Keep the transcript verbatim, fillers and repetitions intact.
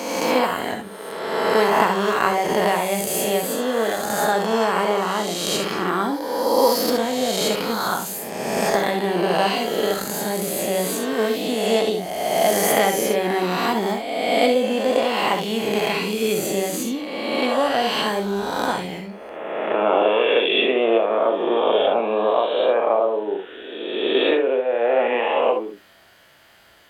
والتعليق على التبعية السياسية والاقتصادية على العالم بشكل عام، وأستراليا بشكل خاص. التغير الباحث في الاقتصاد السياسي والفيزيائي الأستاذ سليمان محمد الذي بدأ الحديث بالتحليل السياسي للوضع الحالي قائلا: